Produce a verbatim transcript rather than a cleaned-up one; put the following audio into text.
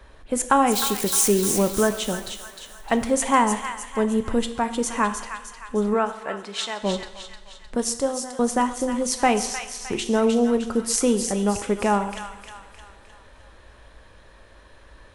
His eyes, she could see, were bloodshot, and his hair, when he pushed back his hat, was rough and dishevelled. But still there was that in his face which no woman could see and not regard.